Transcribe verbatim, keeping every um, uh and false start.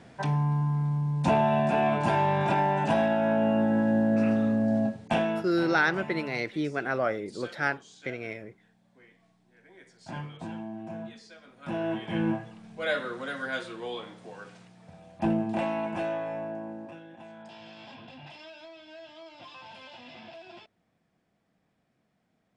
คือร้านมันเป็นยังไงพี่มันอร่อยรสชาติเป็นยังไงเลย whatever whatever has a rolling chord